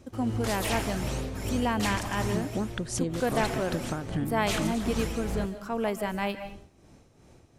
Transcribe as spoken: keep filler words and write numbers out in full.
रोखोमफोरा जादों तिलाना आरो सुक्कोदाफोर जाय नायगिरिफोरजों खावलायजानाय